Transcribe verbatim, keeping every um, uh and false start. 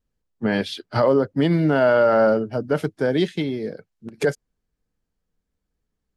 ماشي، هقول لك مين آه، الهداف التاريخي لكأس